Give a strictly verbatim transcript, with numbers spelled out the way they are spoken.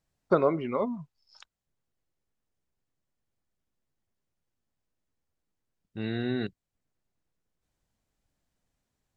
Qual é o nome de novo? Hum,